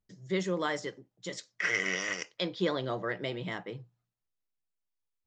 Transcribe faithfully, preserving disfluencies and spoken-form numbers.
visualized it just and keeling over. It made me happy.